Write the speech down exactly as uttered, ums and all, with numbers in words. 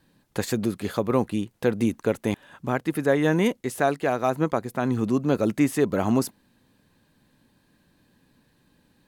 تشدد کی خبروں کی تردید کرتے ہیں۔ بھارتی فضائیہ نے اس سال کے آغاز میں پاکستانی حدود میں غلطی سے برہموس